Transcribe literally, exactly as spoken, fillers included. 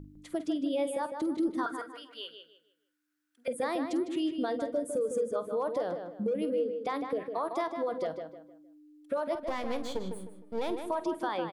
twenty D S up to two thousand P P A. Designed to treat multiple sources of water, borewell, tanker or tap water. Product dimensions: length forty-five,